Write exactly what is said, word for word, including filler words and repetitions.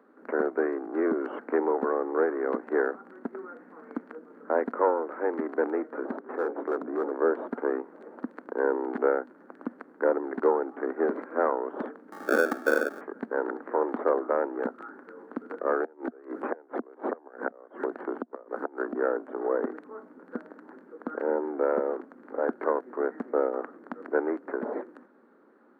The news came over on radio here. I called Jaime Benitez, chancellor of the university, and uh, got him to go into his house. And Fon Saldana are in the chancellor's summer house, which is about one hundred yards away. And uh, I talked with uh, Benitez.